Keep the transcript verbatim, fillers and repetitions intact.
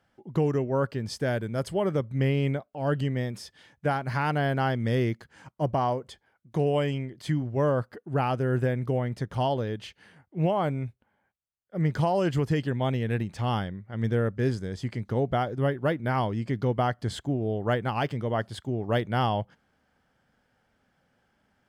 go to work instead. And that's one of the main arguments that Hannah and I make about going to work rather than going to college. One, I mean, college will take your money at any time. I mean, they're a business. You can go back right right now. You could go back to school right now. I can go back to school right now.